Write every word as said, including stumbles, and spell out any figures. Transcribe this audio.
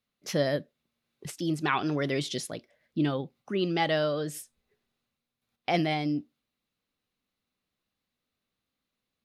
to Steens Mountain where there's just like, you know, green meadows. And then